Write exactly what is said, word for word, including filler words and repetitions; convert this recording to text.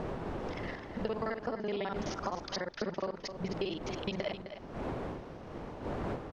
The work of the lamp sculptor provoked debate in the